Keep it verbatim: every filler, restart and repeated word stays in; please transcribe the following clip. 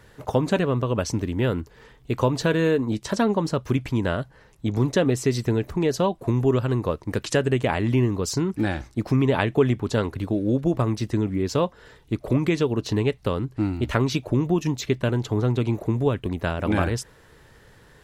검찰의 반박을 말씀드리면 이 검찰은 이 차장검사 브리핑이나 이 문자 메시지 등을 통해서 공보를 하는 것, 그러니까 기자들에게 알리는 것은 네. 이 국민의 알 권리 보장 그리고 오보 방지 등을 위해서 이 공개적으로 진행했던 음. 이 당시 공보준칙에 따른 정상적인 공보 활동이다라고 네. 말했습니다.